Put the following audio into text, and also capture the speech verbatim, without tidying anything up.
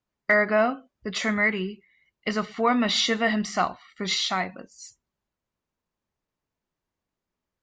Ergo, the Trimurti is a form of Shiva himself for Shaivas.